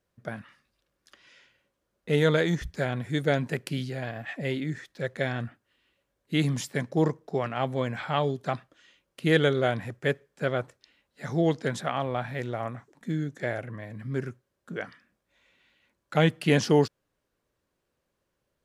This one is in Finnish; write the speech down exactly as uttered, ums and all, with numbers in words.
Ei ole yhtään hyvän tekijää, ei yhtäkään. Ihmisten kurkku on avoin hauta, kielellään he pettävät ja huultensa alla heillä on kyykäärmeen myrkkyä. Kaikkien suusta